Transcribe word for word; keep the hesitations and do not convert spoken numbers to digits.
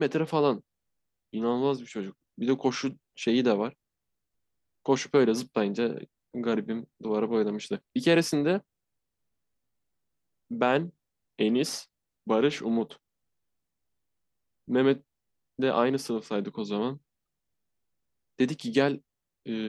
metre falan. İnanılmaz bir çocuk. Bir de koşu şeyi de var. Koşup öyle zıplayınca garibim duvara boylamıştı. Bir keresinde ben, Enis, Barış, Umut. Mehmet'le aynı sınıftaydık o zaman. Dedi ki gel e,